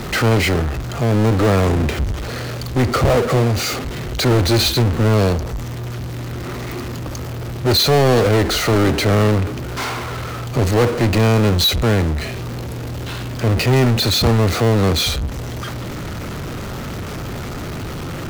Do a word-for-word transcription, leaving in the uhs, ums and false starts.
treasure on the ground. We cart off to a distant mill. The soul aches for return of what began in spring and came to summer fullness.